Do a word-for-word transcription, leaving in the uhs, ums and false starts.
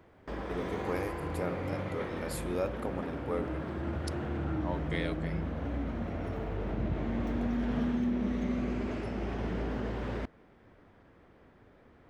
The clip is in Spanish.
de lo que puedes escuchar tanto en la ciudad como en el pueblo. Ok, ok.